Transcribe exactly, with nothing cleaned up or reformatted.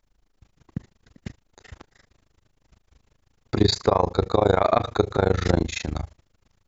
пристал какая ах какая женщина